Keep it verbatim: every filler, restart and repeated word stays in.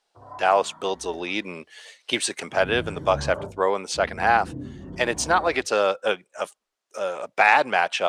Dallas builds a lead and keeps it competitive, and the Bucks have to throw in the second half. And it's not like it's a a, a, a bad matchup